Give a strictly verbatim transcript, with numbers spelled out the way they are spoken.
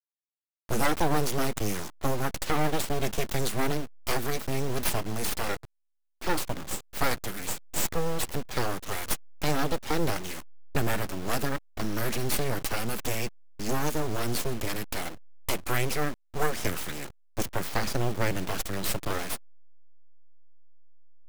Without the ones like you, who worked tirelessly to keep things running, everything would suddenly stop. Hospitals, factories, schools, and power plants, they all depend on you. No matter the weather, emergency, or time of day, you're the ones who get it done. At Grainger, we're here for you, with professional-grade industrial supplies.